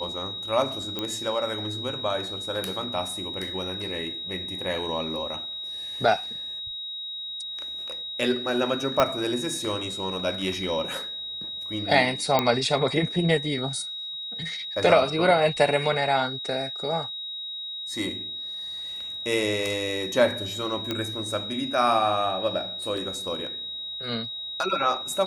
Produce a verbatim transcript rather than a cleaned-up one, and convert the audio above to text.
cosa. Tra l'altro se dovessi lavorare come supervisor sarebbe fantastico perché guadagnerei ventitré euro all'ora. Beh, E l- ma la maggior parte delle sessioni sono da dieci ore. eh, Quindi, insomma, diciamo che è impegnativo. Però esatto. sicuramente è remunerante, ecco. Va. Sì, e certo ci sono più responsabilità, vabbè, solita storia. Mm. Allora, stavo